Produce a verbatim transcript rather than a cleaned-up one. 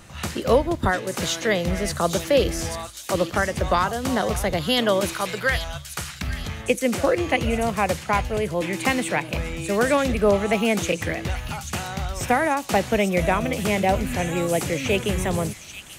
The oval part with the strings is called the face, while the part at the bottom that looks like a handle is called the grip. It's important that you know how to properly hold your tennis racket, so we're going to go over the handshake grip. Start off by putting your dominant hand out in front of you like you're shaking someone's